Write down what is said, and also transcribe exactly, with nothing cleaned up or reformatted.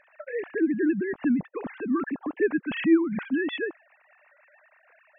זה בעצם מתפרסם רק כותבת השיר לפני ש...